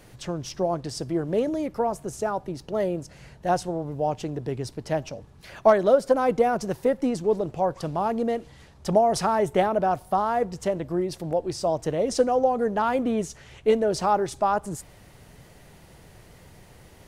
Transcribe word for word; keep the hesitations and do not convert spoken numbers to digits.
turn strong to severe, mainly across the southeast plains. That's where we'll be watching the biggest potential. All right, lows tonight down to the fifties, Woodland Park to Monument. Tomorrow's highs down about five to ten degrees from what we saw today, so no longer nineties in those hotter spots.